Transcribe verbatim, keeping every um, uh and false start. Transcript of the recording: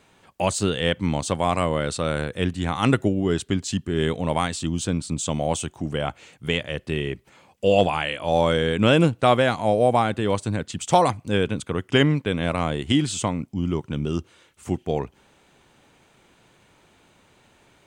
også af dem, og så var der jo altså alle de her andre gode spiltip undervejs i udsendelsen, som også kunne være værd at øh, overveje. Og øh, noget andet, der er værd at overveje, det er jo også den her tips tolver. Øh, den skal du ikke glemme. Den er der hele sæsonen udelukkende med fodbold.